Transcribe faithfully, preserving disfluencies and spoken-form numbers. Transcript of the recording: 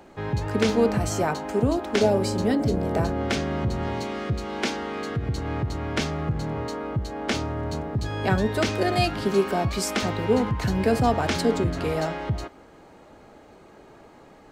그리고 다시 앞으로 돌아오시면 됩니다. 양쪽 끈의 길이가 비슷하도록 당겨서 맞춰줄게요.